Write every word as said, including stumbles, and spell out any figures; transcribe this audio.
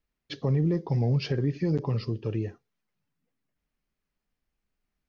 disponible como un servicio de consultoría.